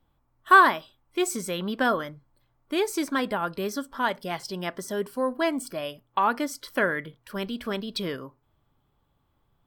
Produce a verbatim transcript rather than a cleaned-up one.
Hi, this is Amy Bowen. This is my Dog Days of Podcasting episode for Wednesday, August third, twenty twenty-two.